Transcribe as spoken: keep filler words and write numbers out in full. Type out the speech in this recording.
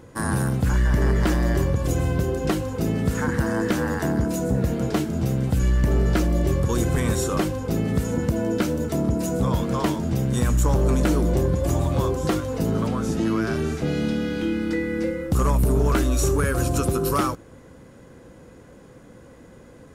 Pull your pants up. No, no. Yeah, I'm talking to you. Pull them up, son. I don't want to see your ass. Cut off your order and you swear it's just a drought.